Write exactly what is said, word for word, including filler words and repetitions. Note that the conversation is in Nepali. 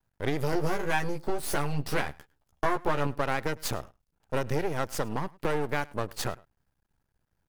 रिभल्भर रानीको साउन्ड ट्र्याक अपरम्परागत छ र धेरै हदसम्म प्रयोगात्मक छ।